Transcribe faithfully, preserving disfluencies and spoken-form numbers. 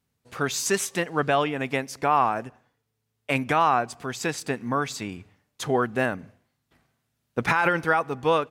persistent rebellion against God and God's persistent mercy toward them. The pattern throughout the book